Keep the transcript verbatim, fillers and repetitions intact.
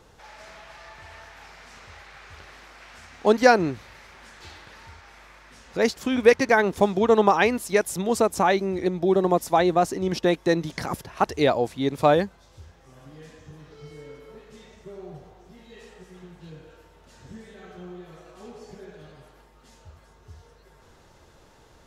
Und Jan, recht früh weggegangen vom Boulder Nummer eins. Jetzt muss er zeigen im Boulder Nummer zwei, was in ihm steckt, denn die Kraft hat er auf jeden Fall.